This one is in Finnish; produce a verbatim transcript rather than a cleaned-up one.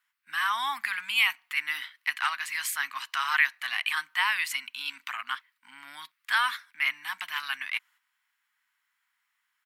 Mä oon kyllä miettinyt, että alkaisi jossain kohtaa harjoittelemaan ihan täysin improna, mutta mennäänpä tällä nyt.